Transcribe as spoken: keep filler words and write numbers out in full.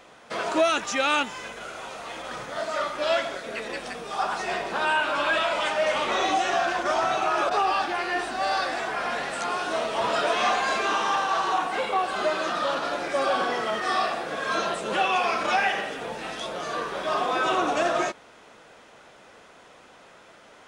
Go on, John.